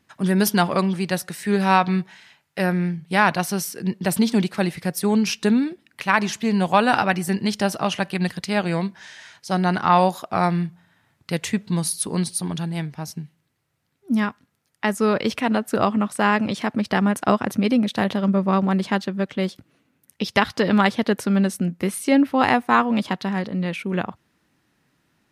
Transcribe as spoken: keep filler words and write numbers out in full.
Und wir müssen auch irgendwie das Gefühl haben, ähm, ja, dass es, dass nicht nur die Qualifikationen stimmen. Klar, die spielen eine Rolle, aber die sind nicht das ausschlaggebende Kriterium, sondern auch ähm, der Typ muss zu uns, zum Unternehmen passen. Ja, also ich kann dazu auch noch sagen, ich habe mich damals auch als Mediengestalterin beworben und ich hatte wirklich, ich dachte immer, ich hätte zumindest ein bisschen Vorerfahrung. Ich hatte halt in der Schule auch